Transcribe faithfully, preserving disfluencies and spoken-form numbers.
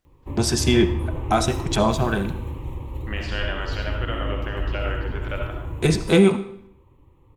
No sé si has escuchado sobre él. Me suena, me suena, pero no lo tengo claro de qué se trata. Es, es